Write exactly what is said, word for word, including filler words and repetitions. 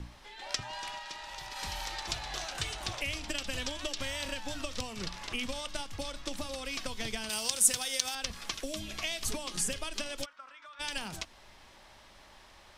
Entra a telemundo p r punto com y vota por tu favorito, que el ganador se va a llevar un Xbox de parte de Puerto Rico Gana.